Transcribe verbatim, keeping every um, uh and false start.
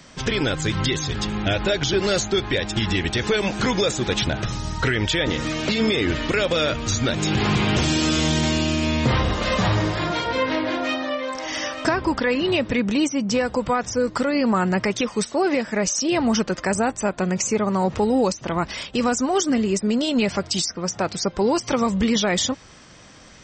тринадцать десять, а также на сто пять и девять эф эм круглосуточно. Крымчане имеют право знать. Как Украине приблизить деоккупацию Крыма? На каких условиях Россия может отказаться от аннексированного полуострова? И возможно ли изменение фактического статуса полуострова в ближайшем